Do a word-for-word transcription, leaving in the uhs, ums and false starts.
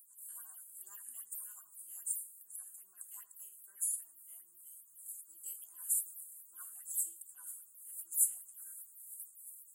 Uh, eleven and twelve, yes, because I think my dad paid first, and then we did ask Mom if she'd come if we sent her.